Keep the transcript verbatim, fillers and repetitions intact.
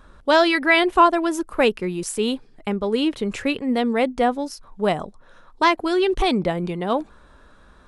Well, your grandfather was a Quaker, you see, and believed in treating them red devils well, like William Penn done, you know.